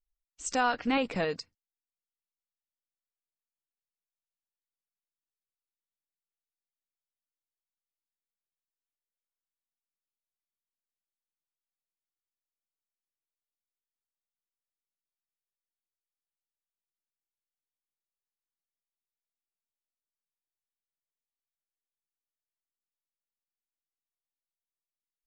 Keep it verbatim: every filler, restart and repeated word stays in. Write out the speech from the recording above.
stark naked,